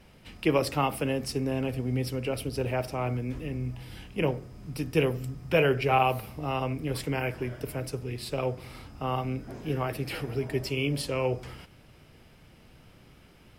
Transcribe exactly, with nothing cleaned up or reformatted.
give us confidence. And then I think we made some adjustments at halftime and, and you know, did, did a better job, um, you know, schematically, defensively. So, um, you know, I think they're a really good team. So,